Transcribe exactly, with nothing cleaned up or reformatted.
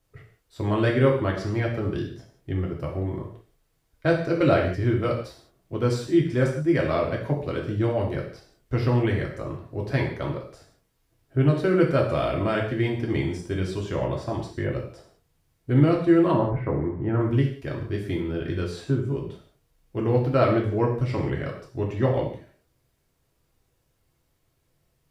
som man lägger uppmärksamheten vid i meditationen. Ett är beläget i huvudet och dess ytligaste delar är kopplade till jaget, personligheten och tänkandet. Hur naturligt detta är märker vi inte minst i det sociala samspelet. Vi möter ju en annan person genom blicken vi finner i dess huvud och låter därmed vår personlighet, vårt jag,